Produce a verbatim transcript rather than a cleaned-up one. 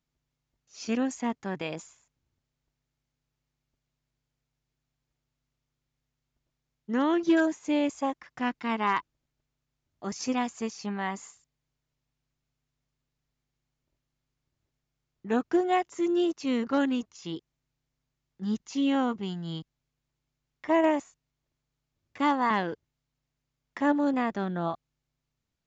城里です。農業政策課からお知らせします。ろくがつにじゅうごにち日曜日にカラス、カワウ、カモなどの